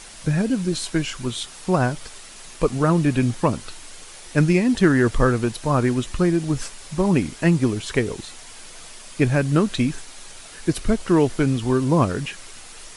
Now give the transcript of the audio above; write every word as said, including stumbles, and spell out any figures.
The head of this fish was flat, but rounded in front, and the anterior part of its body was plated with bony, angular scales. It had no teeth, its pectoral fins were large,